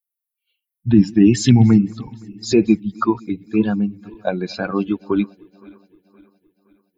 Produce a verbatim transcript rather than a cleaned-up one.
Desde ese momento se dedicó enteramente al desarrollo político.